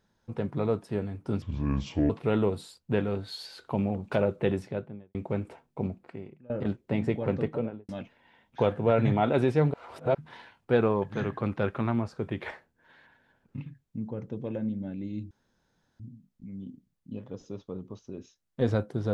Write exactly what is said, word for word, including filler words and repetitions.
contempla la opción. Entonces, eso. Otro de los, de los como características a tener en cuenta, como que Claro, él tenga un se cuarto cuente con para el animal. cuarto para animal, así sea un gato, pero, pero contar con la mascotica. Un cuarto para el animal y, y, y el resto de espacio para ustedes. Exacto, exacto.